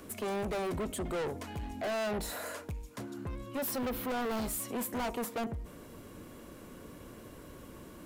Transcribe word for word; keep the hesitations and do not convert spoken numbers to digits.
skin, then you're good to go. And you're so flawless. It's like it's like